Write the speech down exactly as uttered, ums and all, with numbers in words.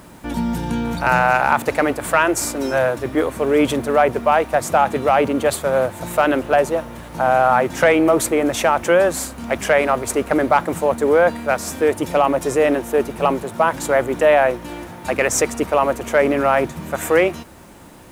Uh, after coming to France and the, the beautiful region to ride the bike, I started riding just for, for fun and pleasure. Uh, I train mostly in the Chartreuse. I train obviously coming back and forth to work. That's thirty kilometres in and thirty kilometres back, so every day I, I get a sixty kilometre training ride for free.